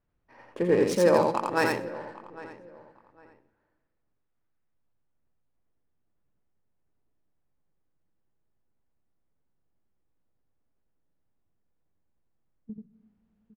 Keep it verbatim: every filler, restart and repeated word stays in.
就是逍遥法外。